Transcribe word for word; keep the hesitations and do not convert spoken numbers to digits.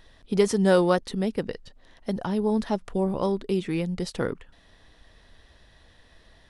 He doesn't know what to make of it, and I won't have poor old Adrian disturbed."